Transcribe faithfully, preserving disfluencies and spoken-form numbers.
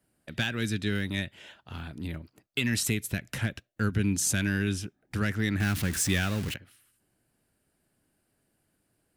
bad ways of doing it. Uh, you know, interstates that cut urban centers directly in half, like Seattle, which I